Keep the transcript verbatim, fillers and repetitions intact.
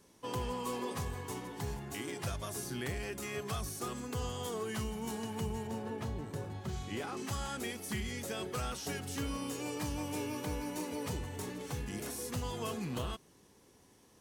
И до последнего со мною я маме тихо прошепчу. Я снова мама.